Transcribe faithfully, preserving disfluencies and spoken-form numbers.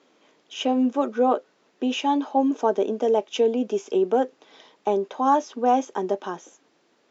Shenvood Road Bishan Home For The Intellectually Disabled and Tuas West Underpass